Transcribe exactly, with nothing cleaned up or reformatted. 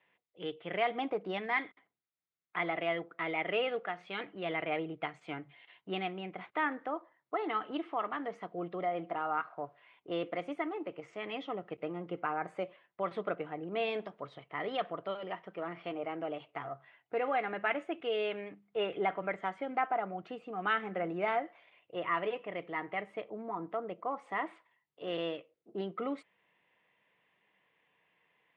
eh, que realmente tiendan a la, reedu- a la reeducación y a la rehabilitación. Y en el mientras tanto, bueno, ir formando esa cultura del trabajo, eh, precisamente que sean ellos los que tengan que pagarse por sus propios alimentos, por su estadía, por todo el gasto que van generando al Estado. Pero bueno, me parece que eh, la conversación da para muchísimo más en realidad. Eh, habría que replantearse un montón de cosas, eh, incluso